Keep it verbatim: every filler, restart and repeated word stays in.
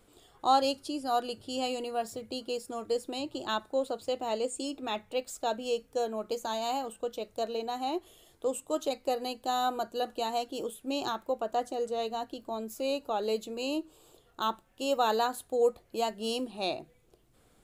और एक चीज़ और लिखी है यूनिवर्सिटी के इस नोटिस में कि आपको सबसे पहले सीट मैट्रिक्स का भी एक नोटिस आया है, उसको चेक कर लेना है। तो उसको चेक करने का मतलब क्या है कि उसमें आपको पता चल जाएगा कि कौन से कॉलेज में आपके वाला स्पोर्ट या गेम है।